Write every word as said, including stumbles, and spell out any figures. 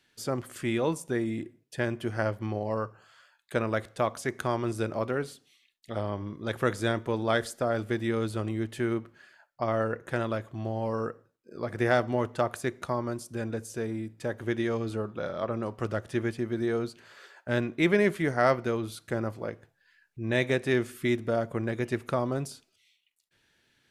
Some fields, they tend to have more kind of like toxic comments than others. Um, like for example, lifestyle videos on YouTube are kind of like more like they have more toxic comments than, let's say, tech videos or uh, I don't know, productivity videos. And even if you have those kind of like negative feedback or negative comments,